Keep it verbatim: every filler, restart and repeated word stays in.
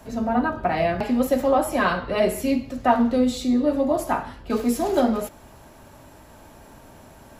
Fui só parar na praia. Que você falou assim, ah, é, se tá no teu estilo, eu vou gostar. Que eu fui sondando.